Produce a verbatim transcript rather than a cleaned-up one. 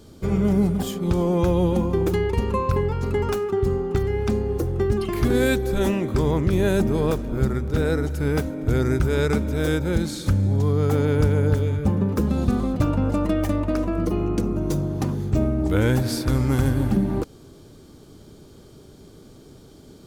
Mucho que tengo miedo a perderte, perderte después. Bésame.